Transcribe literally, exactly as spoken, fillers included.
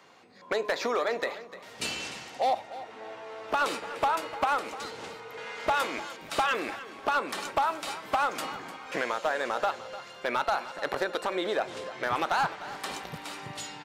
Vente, chulo, vente. ¡Oh! ¡Pam! ¡Pam! ¡Pam! ¡Pam! ¡Pam! ¡Pam! ¡Pam! ¡Pam! Me mata, eh, me mata. Me mata. Eh, por cierto, está en mi vida. Me va a matar.